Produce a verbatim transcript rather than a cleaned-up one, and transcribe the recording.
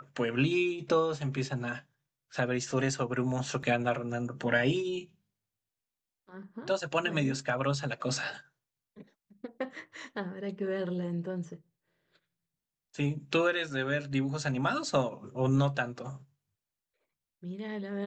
pueblitos, empiezan a saber historias sobre un monstruo que anda rondando por ahí. Ajá, Todo se pone medio bueno. escabrosa la cosa. Habrá que verla entonces. Sí, ¿tú eres de ver dibujos animados o, o no tanto? Mira, la